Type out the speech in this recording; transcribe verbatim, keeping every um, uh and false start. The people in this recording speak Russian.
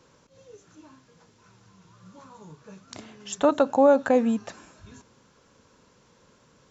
что такое covid